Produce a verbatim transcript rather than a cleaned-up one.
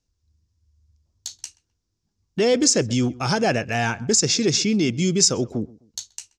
Ɗaya bisa biyu a haɗa da ɗaya bisa shida shi ne biyu bisa uku.